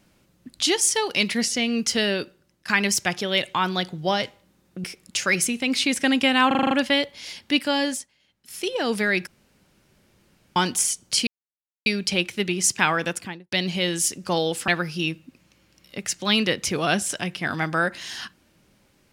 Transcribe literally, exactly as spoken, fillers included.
Just so interesting to kind of speculate on like what Tracy thinks she's going to get out of it, because Theo very wants to to take the beast power. That's kind of been his goal whenever he explained it to us. I can't remember.